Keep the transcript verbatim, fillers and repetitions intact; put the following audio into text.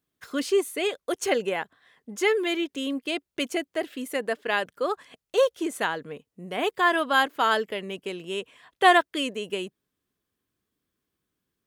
خوشی سے اچھل گیا جب میری ٹیم کے پچھتر فیصد افراد کو ایک ہی سال میں نئے کاروبار فعال کرنے کے لیے ترقی دی گئی۔